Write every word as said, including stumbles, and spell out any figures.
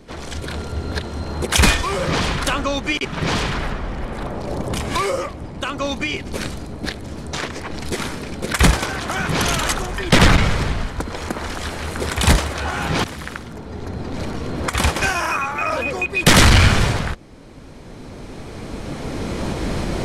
Танго убит! Танго убит!